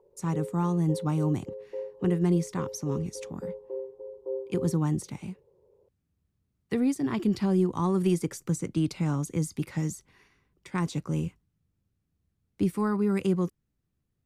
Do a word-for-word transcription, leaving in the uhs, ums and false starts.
outside of Rawlins, Wyoming, one of many stops along his tour. It was a Wednesday. The reason I can tell you all of these explicit details is because, tragically, before we were able